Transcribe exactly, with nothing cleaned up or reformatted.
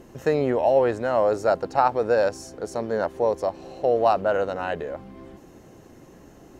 The thing you always know is that the top of this is something that floats a whole lot better than I do.